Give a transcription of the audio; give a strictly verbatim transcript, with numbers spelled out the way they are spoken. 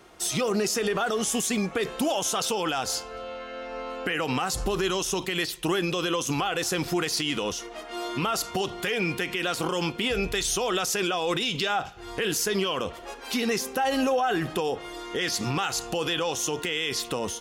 elevaron sus impetuosas olas. Pero más poderoso que el estruendo de los mares enfurecidos, más potente que las rompientes olas en la orilla, el Señor, quien está en lo alto, es más poderoso que estos.